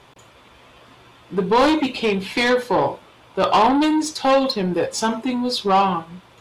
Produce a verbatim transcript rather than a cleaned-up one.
The boy became fearful; the omens told him that something was wrong.